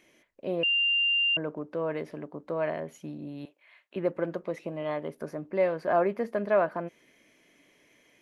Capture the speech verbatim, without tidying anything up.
eh, locutores o locutoras y, y de pronto pues generar estos empleos. Ahorita están trabajando